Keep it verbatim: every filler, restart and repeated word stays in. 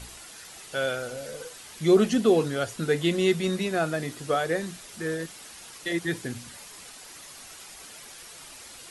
Ee, yorucu da olmuyor aslında. Gemiye bindiğin andan itibaren e, şeydesin.